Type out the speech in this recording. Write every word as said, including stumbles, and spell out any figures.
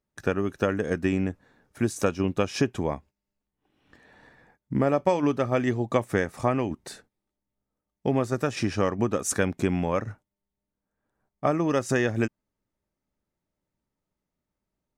iktar u iktar li qegħdin fl-istaġun tax-xitwa. Mela Pawlu daħal jieħu kafè f'ħanut u ma setax jixorbu daqskemm kien mor. Allura sejjaħ lil